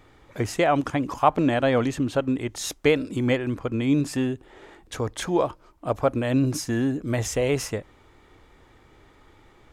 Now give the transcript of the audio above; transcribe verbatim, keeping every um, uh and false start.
Og især omkring kroppen er der jo ligesom sådan et spænd imellem på den ene side tortur og på den anden side massage.